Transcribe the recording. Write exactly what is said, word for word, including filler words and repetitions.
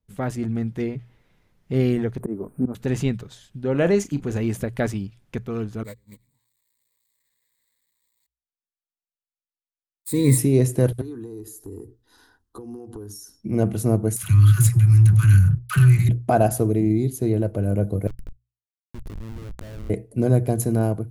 fácilmente, eh, lo que te digo, unos trescientos dólares y pues ahí está casi que todo el salario mínimo. Sí, sí, es terrible, este, cómo pues una persona pues trabaja simplemente para, para vivir, para sobrevivir sería la palabra correcta. Eh, no le alcanza nada pues